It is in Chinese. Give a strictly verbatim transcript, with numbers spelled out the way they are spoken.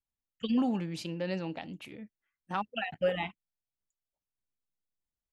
公路旅行的那种感觉。然后后来回来，